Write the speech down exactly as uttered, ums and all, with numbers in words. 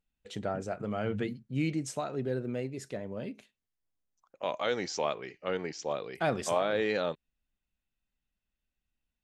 merchandise at the moment, but you did slightly better than me this game week. Oh, only slightly. Only slightly. Only slightly. I um,